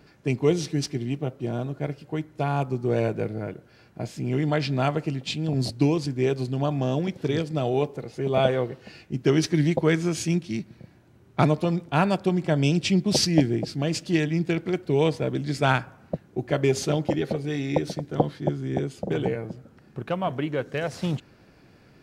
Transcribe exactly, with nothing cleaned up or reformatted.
Tem coisas que eu escrevi para piano, cara, que coitado do Éder, velho. Assim, eu imaginava que ele tinha uns doze dedos numa mão e três na outra, sei lá. Eu... Então eu escrevi coisas assim que anatom... anatomicamente impossíveis, mas que ele interpretou, sabe? Ele diz, ah, o cabeção queria fazer isso, então eu fiz isso, beleza. Porque é uma briga até assim...